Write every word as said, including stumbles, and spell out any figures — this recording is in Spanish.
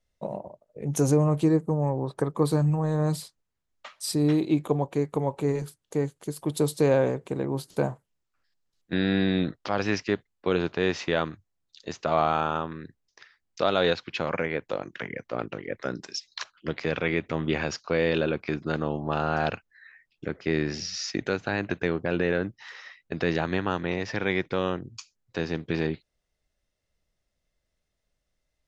o- entonces uno quiere como buscar cosas nuevas, sí, y como que, como que, que, que escucha usted a ver qué le gusta. Mm, parce, es que por eso te decía, estaba mm, toda la vida he escuchado reggaetón, reggaetón, reggaetón. Entonces, lo que es reggaetón vieja escuela, lo que es Don Omar, lo que es, sí, toda esta gente, Tego Calderón. Entonces ya me mamé ese reggaetón. Entonces empecé